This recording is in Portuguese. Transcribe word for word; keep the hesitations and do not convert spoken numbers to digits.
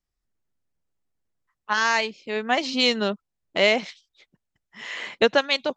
Ai, eu imagino. É, eu também tô